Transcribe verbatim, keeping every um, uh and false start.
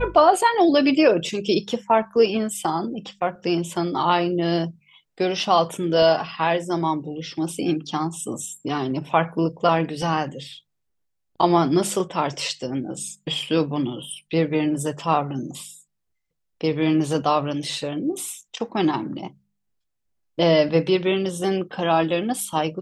Bazen olabiliyor çünkü iki farklı insan, iki farklı insanın aynı görüş altında her zaman buluşması imkansız. Yani farklılıklar güzeldir. Ama nasıl tartıştığınız, üslubunuz, birbirinize tavrınız, birbirinize davranışlarınız çok önemli. Ee, ve birbirinizin kararlarına saygı